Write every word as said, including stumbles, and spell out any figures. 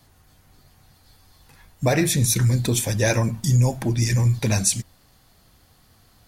Varios instrumentos fallaron y no pudieron transmitir.